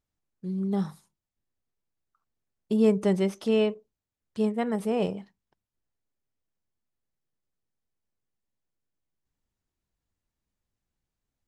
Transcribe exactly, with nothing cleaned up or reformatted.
No. ¿Y entonces qué piensan hacer?